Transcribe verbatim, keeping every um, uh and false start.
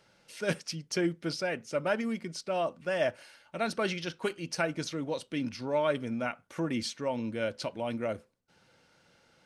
thirty-two percent. So maybe we could start there. I don't suppose you could just quickly take us through what's been driving that pretty strong uh, top line growth.